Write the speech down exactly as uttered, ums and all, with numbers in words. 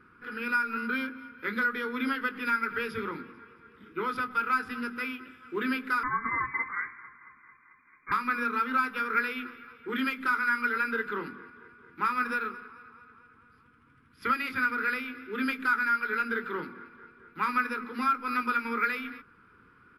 மேலால் நின்று எங்களுடைய உரிமை பற்றி நாங்கள் பேசுகிறோம். ஜோசப் பர்ராசிங்கத்தை உரிமைக்காக மாமனிதர் ரவிராஜ் அவர்களை உரிமைக்காக நாங்கள் இழந்திருக்கிறோம். மாமனிதர் சிவனேசன் அவர்களை உரிமைக்காக நாங்கள் இழந்திருக்கிறோம். மாமனிதர் குமார் பொன்னம்பலம் அவர்களை